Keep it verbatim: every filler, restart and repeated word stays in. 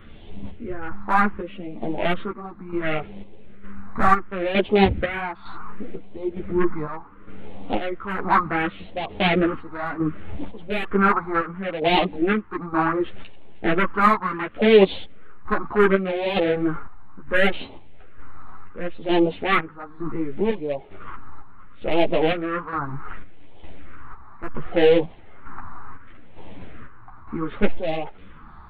yeah, fly fishing. I'm also going to be uh, going for largemouth bass with this baby bluegill. I already caught one bass just about five minutes ago, and I was walking over here and heard a lot of limping noise. And I looked over and my pole was getting pulled in the water, and the bass, bass is on this line because I was in baby bluegill. So I had to run over and get the pole. He was hooked uh,